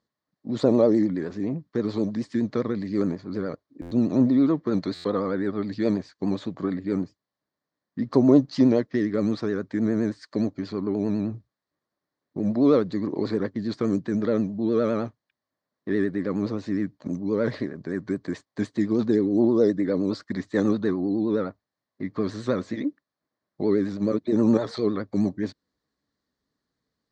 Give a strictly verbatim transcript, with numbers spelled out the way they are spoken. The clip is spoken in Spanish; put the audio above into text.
usan la Biblia, ¿sí? Pero son distintas religiones, o sea, es un, un libro, pero entonces para varias religiones, como subreligiones. Y como en China, que digamos allá tienen es como que solo un, un Buda, yo creo- o será que ellos también tendrán Buda, eh, digamos así, Buda, de, de tes- testigos de Buda y digamos cristianos de Buda y cosas así, o es más bien una sola, como que es